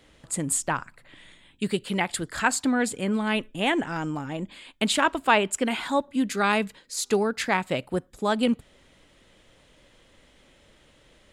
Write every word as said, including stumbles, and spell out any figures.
It's in stock. You could connect with customers inline and online. And Shopify, it's going to help you drive store traffic with plug-in